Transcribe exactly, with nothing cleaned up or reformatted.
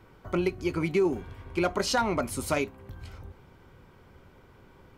pelik ia ke video kila persang ban suicide